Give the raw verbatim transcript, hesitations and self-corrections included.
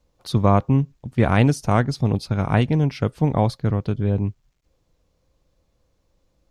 zu warten, ob wir eines Tages von unserer eigenen Schöpfung ausgerottet werden.